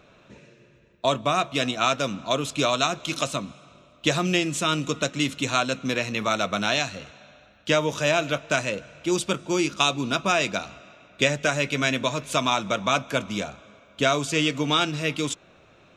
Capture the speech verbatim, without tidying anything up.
और बाप यानी आदम और उसकी औलाद की कसम कि हमने इंसान को तकलीफ की हालत में रहने वाला बनाया है, क्या वो ख्याल रखता है कि उस पर कोई काबू न पाएगा? कहता है कि मैंने बहुत सा माल बर्बाद कर दिया। क्या उसे ये गुमान है कि उस